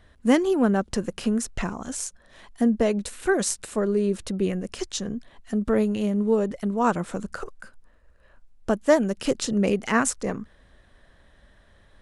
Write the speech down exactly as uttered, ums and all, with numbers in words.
Then he went up to the king's palace, and begged first for leave to be in the kitchen and bring in wood and water for the cook. But then the kitchen maid asked him,